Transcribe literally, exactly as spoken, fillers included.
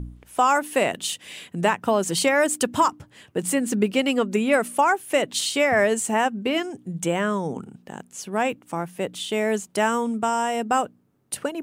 Farfetch. And that caused the shares to pop. But since the beginning of the year, Farfetch shares have been down. That's right. Farfetch shares down by about twenty